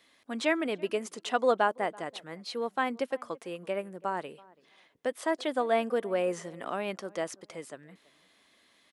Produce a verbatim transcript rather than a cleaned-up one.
When Germany begins to trouble about that Dutchman, she will find difficulty in getting the body. But such are the languid ways of an Oriental despotism.